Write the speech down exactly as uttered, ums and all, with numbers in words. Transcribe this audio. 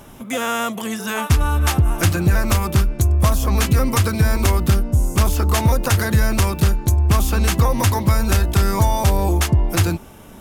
bien brisé. Deteniéndote, paso mi tiempo teniéndote. No sé cómo estás queriéndote, no sé ni cómo comprenderte. Oh, oh.